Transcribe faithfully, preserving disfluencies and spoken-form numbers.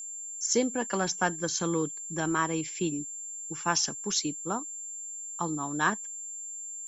Sempre que l'estat de salut de mare i fill ho faça possible, el nounat